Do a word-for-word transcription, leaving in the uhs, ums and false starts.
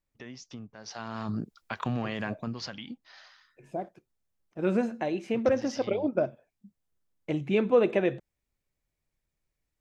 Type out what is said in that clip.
distintas a, a como eran Exacto, cuando salí. exacto. Entonces ahí siempre entra Entonces esa sí, pregunta, ¿el tiempo de qué depende?